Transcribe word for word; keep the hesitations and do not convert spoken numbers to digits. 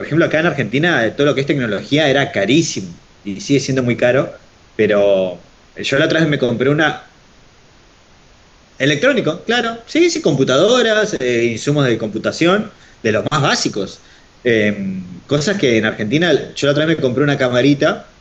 Por ejemplo, acá en Argentina todo lo que es tecnología era carísimo y sigue siendo muy caro, pero yo la otra vez me compré una... Electrónico, claro, sí, sí, computadoras, eh, insumos de computación, de los más básicos. Eh, cosas que en Argentina, yo la otra vez me compré una camarita